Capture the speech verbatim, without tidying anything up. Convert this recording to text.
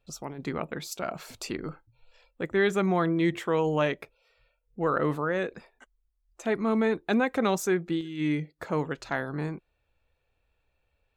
just want to do other stuff too. Like there is a more neutral, like we're over it type moment. And that can also be co-retirement.